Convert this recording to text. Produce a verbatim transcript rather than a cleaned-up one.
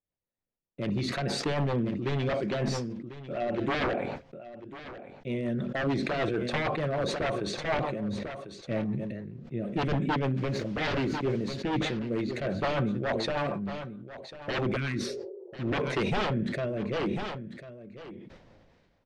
and he's kind of standing, leaning up against uh, the doorway. And all these guys are talking, all this stuff is talking, and, and, and you know, even even Vince Lombardi's giving his speech, and he's kind of done, he walks out, and all the guys look to him, kind of like, hey, kind of like, hey.